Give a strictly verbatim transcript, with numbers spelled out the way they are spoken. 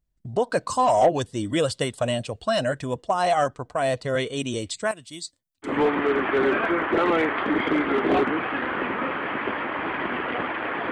Book a call with the Real Estate Financial Planner to apply our proprietary eighty-eight strategies.